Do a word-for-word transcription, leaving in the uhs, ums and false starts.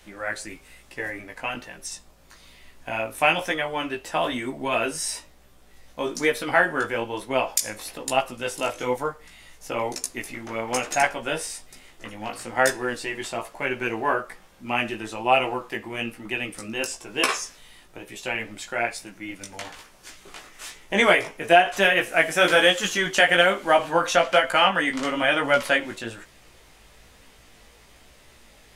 You were actually carrying the contents. Uh, final thing I wanted to tell you was, oh, we have some hardware available as well. I have still lots of this left over. So if you uh, want to tackle this and you want some hardware and save yourself quite a bit of work, mind you, there's a lot of work to go in from getting from this to this. But if you're starting from scratch, there'd be even more. Anyway, if that, uh, if like I said, if that interests you, check it out, robs workshop dot com, or you can go to my other website, which is